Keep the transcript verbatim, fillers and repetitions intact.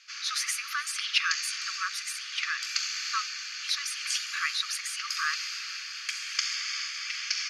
熟食小販市場是獨立式市場，不，必須是持牌熟食小販。